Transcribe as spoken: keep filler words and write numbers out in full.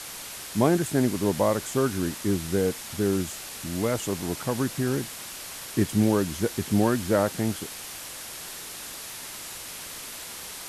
My understanding with robotic surgery is that there's less of a recovery period. It's more exa- it's more exacting.